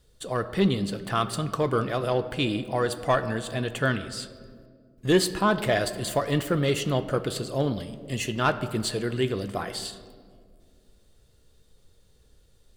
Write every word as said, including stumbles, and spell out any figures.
or opinions of Thompson Coburn L L P or its partners and attorneys. This podcast is for informational purposes only and should not be considered legal advice.